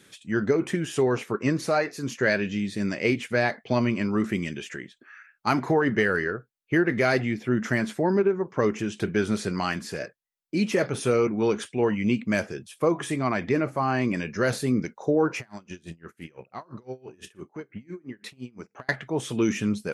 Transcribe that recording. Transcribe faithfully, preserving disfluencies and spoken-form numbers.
your go-to source for insights and strategies in the H V A C, plumbing, and roofing industries. I'm Corey Barrier, here to guide you through transformative approaches to business and mindset. Each episode will explore unique methods, focusing on identifying and addressing the core challenges in your field. Our goal is to equip you and your team with practical solutions that